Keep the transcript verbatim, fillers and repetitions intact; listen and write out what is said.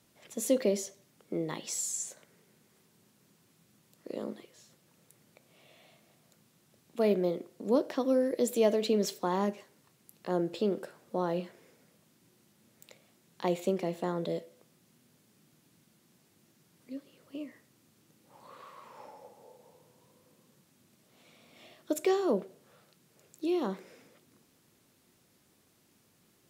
It's a suitcase. Nice. Real nice. Wait a minute. What color is the other team's flag? Um, pink. Why? I think I found it. Really? Where? Let's go. Yeah.